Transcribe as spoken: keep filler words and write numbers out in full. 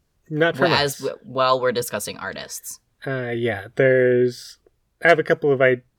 Not for well, as w- while we're discussing artists. Uh, yeah, there's. I have a couple of I-